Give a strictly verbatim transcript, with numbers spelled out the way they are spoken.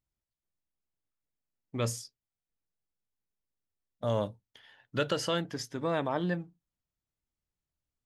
بس. اه. داتا ساينتست بقى يا معلم.